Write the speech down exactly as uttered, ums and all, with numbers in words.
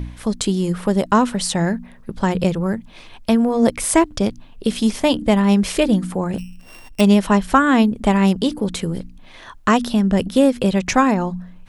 "Full to you for the offer, sir," replied Edward, "and will accept it if you think that I am fitting for it, and if I find that I am equal to it. I can but give it a trial,